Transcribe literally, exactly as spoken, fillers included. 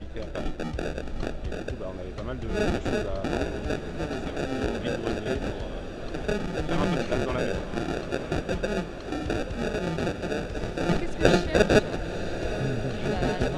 Du coup, bah, on avait pas mal de, de choses à vite grenier pour euh, faire un peu de place dans la maison. Qu'est-ce que je cherche?